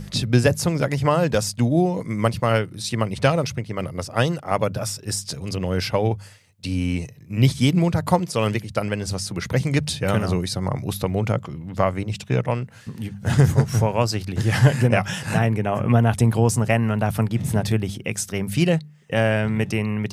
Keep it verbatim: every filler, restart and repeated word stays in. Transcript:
Besetzung, sag ich mal, dass du, manchmal ist jemand nicht da, dann springt jemand anders ein, aber das ist unsere neue Show, die nicht jeden Montag kommt, sondern wirklich dann, wenn es was zu besprechen gibt. Ja, genau. Also ich sag mal, am Ostermontag war wenig Triathlon. Voraussichtlich, ja, genau. Ja. Nein, genau, immer nach den großen Rennen und davon gibt es natürlich extrem viele äh, mit den mit